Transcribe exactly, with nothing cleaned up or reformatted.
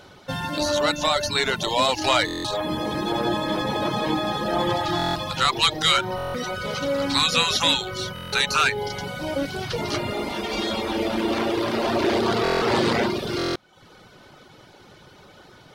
This is Red Fox leader to all flights. The drop looked good. Close those holes. Stay tight.